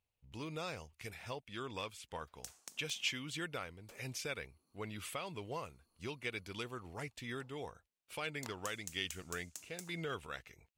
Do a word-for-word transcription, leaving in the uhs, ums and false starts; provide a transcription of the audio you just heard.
Blue Nile can help your love sparkle. Just choose your diamond and setting. When you've found the one, you'll get it delivered right to your door. Finding the right engagement ring can be nerve-wracking.